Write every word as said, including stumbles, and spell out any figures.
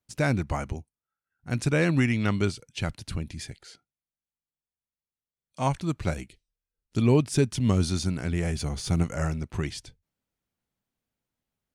Standard Bible, and today I'm reading Numbers chapter twenty-six. After the plague, the Lord said to Moses and Eleazar, son of Aaron the priest,